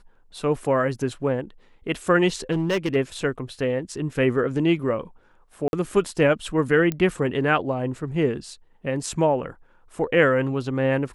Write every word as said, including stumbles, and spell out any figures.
So far as this went, it furnished a negative circumstance in favor of the Negro, for the footsteps were very different in outline from his, and smaller, for Aaron was a man of